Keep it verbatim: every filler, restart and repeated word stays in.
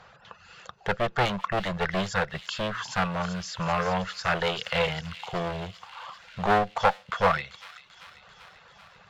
The people included in the list are the Keith Simmons, Maroon Saleh, and Go Go Poi.